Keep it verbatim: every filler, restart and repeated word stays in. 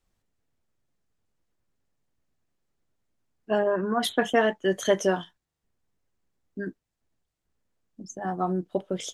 Euh, moi, je préfère être traiteur. Mm. Comme ça, avoir mon propre client.